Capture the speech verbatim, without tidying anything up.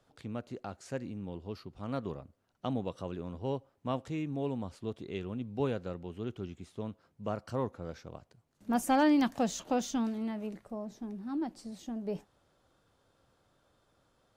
қимати аксари ин молҳо шубҳа надоранд, аммо ба қавли онҳо мавқеи молу маҳсулоти эронӣ бояд дар бозори Тоҷикистон барқарор карда шавад. масалан ина қошиқошон, ина вилкошон, ҳама чизшон беҳтар.